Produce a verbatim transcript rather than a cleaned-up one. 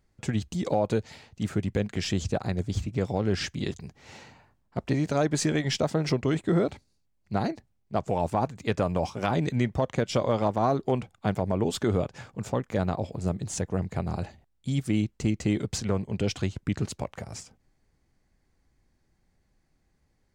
Natürlich die Orte, die für die Bandgeschichte eine wichtige Rolle spielten. Habt ihr die drei bisherigen Staffeln schon durchgehört? Nein? Na, worauf wartet ihr dann noch? Rein in den Podcatcher eurer Wahl und einfach mal losgehört. Und folgt gerne auch unserem Instagram-Kanal I W T T Y Beatles Podcast.